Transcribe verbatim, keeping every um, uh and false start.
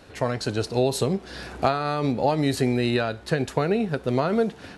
Electronics are just awesome. Um, I'm using the uh, ten twenty at the moment.